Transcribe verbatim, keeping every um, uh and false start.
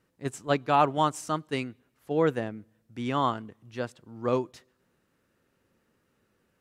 It's like God wants something for them beyond just rote